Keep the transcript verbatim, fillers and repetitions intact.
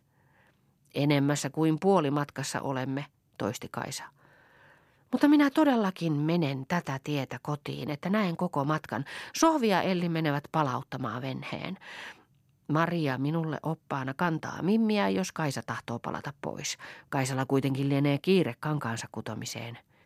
Enemmässä kuin puolimatkassa olemme, toisti Kaisa. Mutta minä todellakin menen tätä tietä kotiin, että näen koko matkan. Sohvi ja Elli menevät palauttamaan venheen. Maria minulle oppaana kantaa Mimmiä, jos Kaisa tahtoo palata pois. Kaisalla kuitenkin lienee kiire kankaansa kutomiseen.